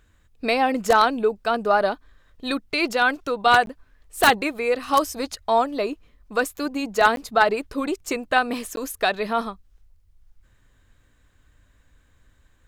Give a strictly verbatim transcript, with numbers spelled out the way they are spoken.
ਮੈਂ ਅਣਜਾਣ ਲੋਕਾਂ ਦੁਆਰਾ ਲੁੱਟੇ ਜਾਣ ਤੋਂ ਬਾਅਦ ਸਾਡੇ ਵੇਅਰਹਾਊਸ ਵਿੱਚ ਆਉਣ ਵਾਲੀ ਵਸਤੂ ਦੀ ਜਾਂਚ ਬਾਰੇ ਥੋੜ੍ਹੀ ਚਿੰਤਾ ਮਹਿਸੂਸ ਕਰ ਰਿਹਾ ਹਾਂ।